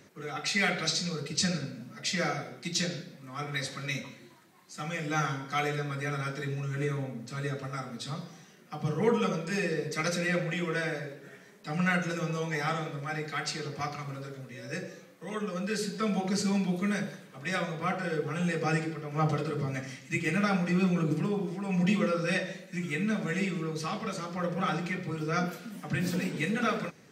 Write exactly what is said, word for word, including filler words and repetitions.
ஒரு அக்ஷயா ட்ரஸ்ட்னு ஒரு kitchen, Akshaya kitchen ஒன்று ஆர்கனைஸ் பண்ணி சமையல்லாம் காலையில் மத்தியானம் ராத்திரி மூணு வேலையும் ஜாலியாக பண்ண ஆரம்பித்தோம். அப்போ ரோட்டில் வந்து சடச்சடையாக முடியோட தமிழ்நாட்டிலேருந்து வந்தவங்க யாரும் அந்த மாதிரி காட்சிகளை பார்க்காம இருந்திருக்க முடியாது. ரோட்டில் வந்து சித்தம் போக்கு சிவம் போக்குன்னு அப்படியே அவங்க பாட்டு மனநிலை பாதிக்கப்பட்டவங்களாம் படுத்திருப்பாங்க. இதுக்கு என்னடா முடிவு, உங்களுக்கு இவ்வளோ இவ்வளோ முடி வளருது, இதுக்கு என்ன வழி, இவ்வளோ சாப்பிட சாப்பாடு பூரா அதுக்கே போயிருதா அப்படின்னு சொல்லி என்னடா பண்ண